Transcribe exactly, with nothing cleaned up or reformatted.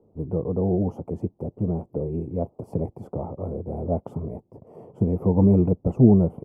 då, då orsaken sitter primärt då i hjärtats elektriska äh, verksamhet. Så det är fråga om äldre personer